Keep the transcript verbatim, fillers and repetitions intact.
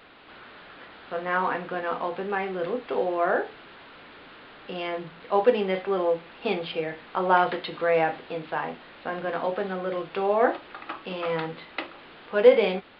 So now I'm going to open my little door, and opening this little hinge here allows it to grab inside. So I'm going to open the little door and put it in.